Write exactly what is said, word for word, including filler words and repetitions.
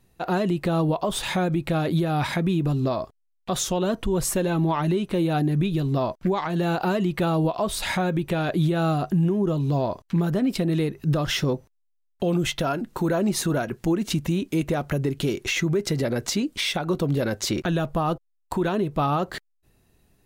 آلك وأصحابك يا حبيب الله. الصلاة والسلام عليك يا نبي الله وعلى آلك وأصحابك يا نور الله. মাদানী চ্যানেলের দর্শক, অনুষ্ঠান কুরআনী সূরার পরিচিতি এতে আপনাদেরকে শুভেচ্ছা জানাচ্ছি, স্বাগতম জানাচ্ছি। আল্লাহ পাক কুরআনে পাক